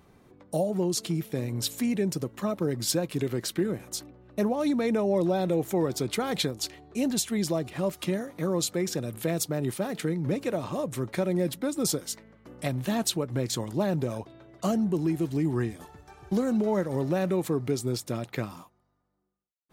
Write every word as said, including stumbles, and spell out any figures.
All those key things feed into the proper executive experience. And while you may know Orlando for its attractions, industries like healthcare, aerospace, and advanced manufacturing make it a hub for cutting-edge businesses. And that's what makes Orlando unbelievably real. Learn more at orlando for business dot com.